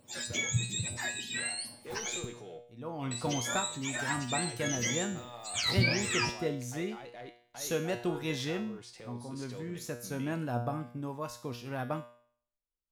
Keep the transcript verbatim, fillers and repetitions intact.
Et là, on le constate, les grandes banques canadiennes, très bien capitalisées, se mettent au régime. Donc, on a vu cette semaine la banque Nova Scotia, la banque